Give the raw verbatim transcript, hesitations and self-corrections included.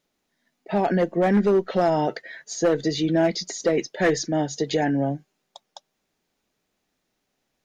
Partner Grenville Clark served as United States Postmaster General.